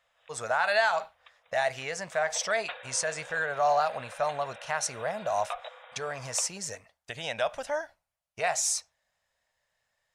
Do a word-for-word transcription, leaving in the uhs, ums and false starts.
without a doubt that he is in fact straight. He says he figured it all out when he fell in love with Cassie Randolph during his season. Did he end up with her? Yes.